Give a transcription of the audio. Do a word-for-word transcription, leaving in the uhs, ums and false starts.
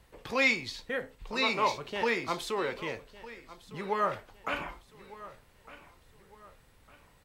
Please. Here. Please. No, I can't. Please. I'm sorry, I can't. Please. You were.